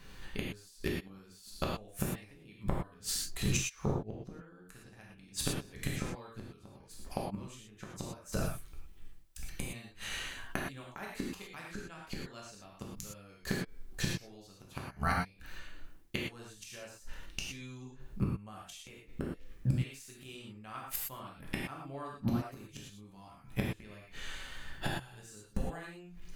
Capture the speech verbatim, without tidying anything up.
It was, it was a whole thing that he borrowed his controller, because it had to be a specific controller, because it was always all motion controls, all that stuff. And, you know, I could, I could not care less about the, the c- controls at the time, right? It was just too much. It makes the game not fun, and I'm more likely to just move on and be like, ah, this is boring.